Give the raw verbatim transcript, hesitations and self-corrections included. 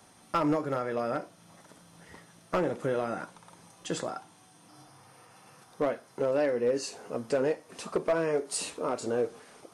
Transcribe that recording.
I'm not going to have it like that. I'm going to put it like that. Just like that. Right, now there it is. I've done it. It took about, I don't know,